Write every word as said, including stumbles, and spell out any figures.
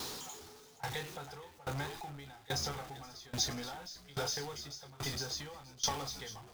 Aquest patró permet combinar aquestes recomanacions similars i la seua sistematització en un sol esquema.